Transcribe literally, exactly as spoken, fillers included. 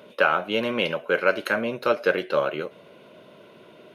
viene meno quel radicamento al territorio.